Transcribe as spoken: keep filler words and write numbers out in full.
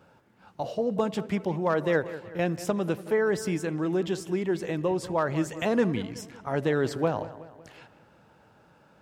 A whole bunch of people who are there, and some of the Pharisees and religious leaders and those who are his enemies are there as well.